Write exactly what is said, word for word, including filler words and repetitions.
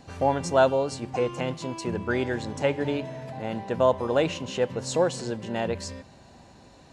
performance levels, you pay attention to the breeder's integrity, and develop a relationship with sources of genetics